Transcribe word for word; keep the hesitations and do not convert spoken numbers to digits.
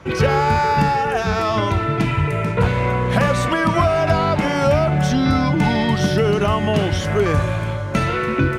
Child, ask me what I'll be up to. Said I'm gonna spend